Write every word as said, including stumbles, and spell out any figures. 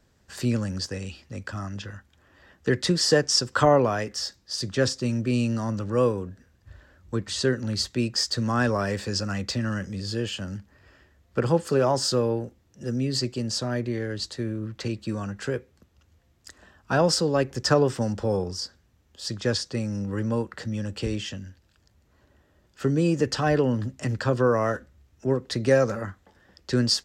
feelings they, they conjure. There are two sets of car lights suggesting being on the road, which certainly speaks to my life as an itinerant musician, but hopefully also the music inside here is to take you on a trip. I also like the telephone poles, suggesting remote communication. For me, the title and cover art work together to inspire